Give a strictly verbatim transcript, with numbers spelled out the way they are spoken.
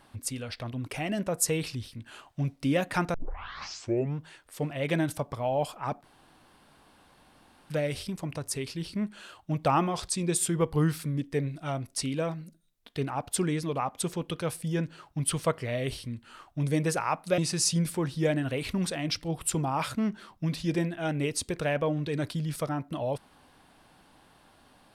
Zählerstand, um keinen tatsächlichen. Und der kann vom, vom eigenen Verbrauch abweichen, vom tatsächlichen. Und da macht es Sinn, das zu überprüfen mit dem ähm, Zähler, den abzulesen oder abzufotografieren und zu vergleichen. Und wenn das abweicht, ist es sinnvoll, hier einen Rechnungseinspruch zu machen und hier den äh, Netzbetreiber und Energielieferanten auf